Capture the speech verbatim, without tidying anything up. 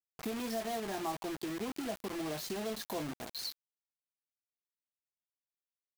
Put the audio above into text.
Té més a veure amb el contingut i la formulació dels comptes.